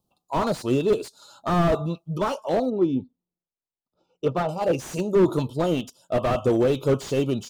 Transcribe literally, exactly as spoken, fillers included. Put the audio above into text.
Honestly, it is. Uh, my only, if I had a single complaint about the way Coach Saban